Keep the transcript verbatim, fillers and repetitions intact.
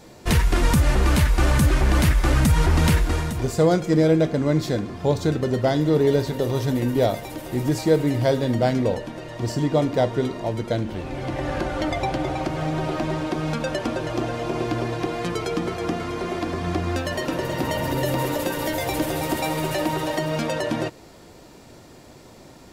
The seventh Kenyan India Convention, hosted by the Bangalore Real Estate Association India, is this year being held in Bangalore, the silicon capital of the country.